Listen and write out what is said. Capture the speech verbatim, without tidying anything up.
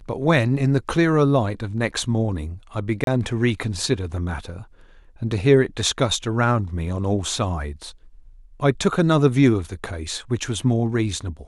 But when, in the clearer light of next morning, I began to reconsider the matter, and to hear it discussed around me on all sides, I took another view of the case, which was more reasonable.